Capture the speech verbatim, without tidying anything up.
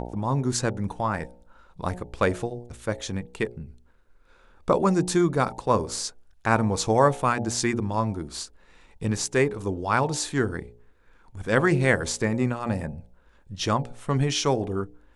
The mongoose had been quiet, like a playful, affectionate kitten. But when the two got close, Adam was horrified to see the mongoose, in a state of the wildest fury, with every hair standing on end, jump from his shoulder